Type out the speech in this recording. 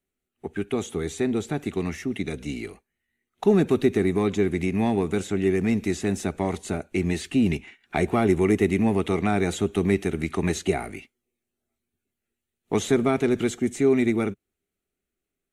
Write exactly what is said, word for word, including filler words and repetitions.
O piuttosto, essendo stati conosciuti da Dio, come potete rivolgervi di nuovo verso gli elementi senza forza e meschini, ai quali volete di nuovo tornare a sottomettervi come schiavi? Osservate le prescrizioni riguardanti